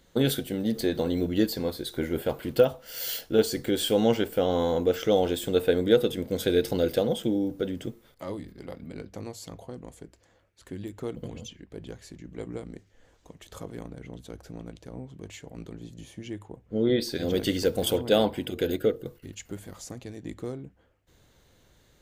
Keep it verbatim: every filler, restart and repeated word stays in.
Oui, parce que tu me dis, t'es dans l'immobilier, c'est moi, c'est ce que je veux faire plus tard. Là, c'est que sûrement, je vais faire un bachelor en gestion d'affaires immobilières. Toi, tu me conseilles d'être en alternance ou pas du tout? Ah oui, là, mais l'alternance, c'est incroyable en fait. Parce que l'école, bon, je, dis- je vais pas dire que c'est du blabla, mais quand tu travailles en agence directement en alternance, bah, tu rentres dans le vif du sujet, quoi. Oui, c'est Et un métier qui direct, s'apprend sur ah le ouais, terrain plutôt qu'à l'école, quoi. et tu peux faire cinq années d'école,